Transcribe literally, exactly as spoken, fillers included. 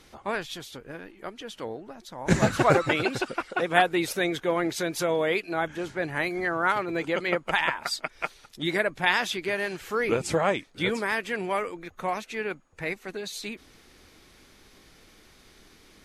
Oh, it's just, uh, I'm just old, that's all. That's what it means. They've had these things going since oh eight, and I've just been hanging around, and they give me a pass. You get a pass, you get in free. That's right. Do you that's... imagine what it would cost you to pay for this seat?